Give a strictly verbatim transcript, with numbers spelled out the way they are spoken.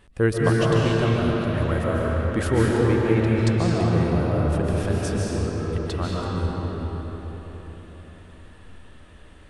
There is much to be done, however, before it can be made entirely available for defensive work in time of need.